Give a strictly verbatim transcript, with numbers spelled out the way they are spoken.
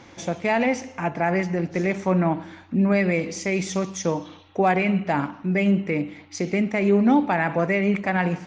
sociales a través del teléfono nueve seis ocho cuarenta veinte setenta y uno para poder ir canalizando